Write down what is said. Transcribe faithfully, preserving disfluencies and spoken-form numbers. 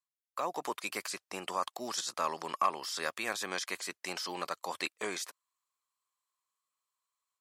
Kaukoputki keksittiin tuhatkuusisataaluvun alussa ja pian se myös keksittiin suunnata kohti öistä.